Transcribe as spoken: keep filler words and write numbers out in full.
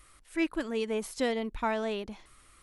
Frequently they stood and parleyed.